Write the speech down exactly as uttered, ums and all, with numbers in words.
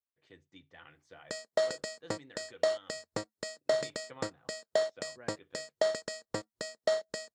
kids deep down inside. But doesn't mean they're a good mom. I mean, come on now. So, right. Good thing.